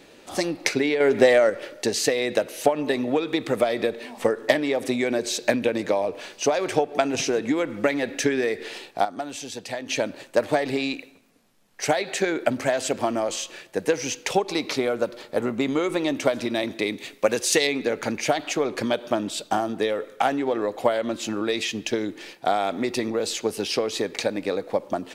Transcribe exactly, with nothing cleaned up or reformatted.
Nothing clear there to say that funding will be provided for any of the units in Donegal. So I would hope, Minister, that you would bring it to the uh, Minister's attention that while he tried to impress upon us that this was totally clear that it would be moving in twenty nineteen, but it's saying their contractual commitments and their annual requirements in relation to uh, meeting risks with associated clinical equipment.